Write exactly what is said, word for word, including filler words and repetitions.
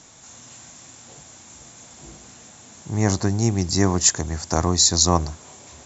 между нами девочками второй сезон